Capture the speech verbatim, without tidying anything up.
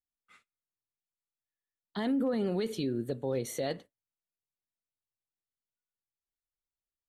"I'm going with you," the boy said.